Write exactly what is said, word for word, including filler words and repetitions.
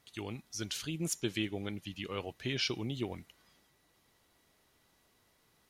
sind Friedensbewegungen wie die Europäische Union.